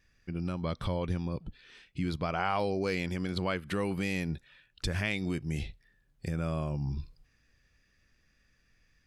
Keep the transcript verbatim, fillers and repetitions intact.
The number, I called him up. He was about an hour away, and him and his wife drove in to hang with me. And um,